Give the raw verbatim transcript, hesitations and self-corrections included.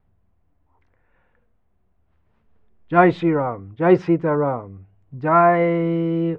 Jai Shri Ram, Jai Sita Ram, Jai